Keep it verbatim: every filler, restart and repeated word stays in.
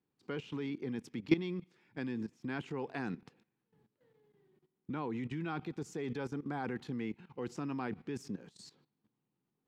especially in its beginning and in its natural end. No, you do not get to say it doesn't matter to me or it's none of my business.